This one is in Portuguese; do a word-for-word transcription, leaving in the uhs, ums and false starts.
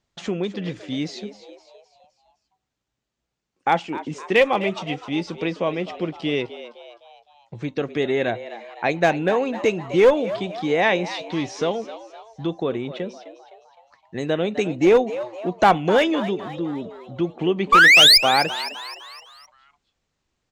Acho muito difícil. Acho extremamente difícil, principalmente porque o Vitor Pereira ainda não entendeu o que, que é a instituição do Corinthians. Ele ainda não entendeu o tamanho do, do, do clube que ele faz parte.